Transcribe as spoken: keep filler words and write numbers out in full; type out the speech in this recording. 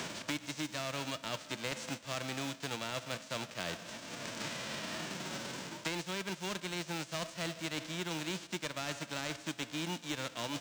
bitte Sie darum auf die letzten paar Minuten um Aufmerksamkeit. Den soeben vorgelesenen Satz hält die Regierung richtigerweise gleich zu Beginn ihrer Antwort.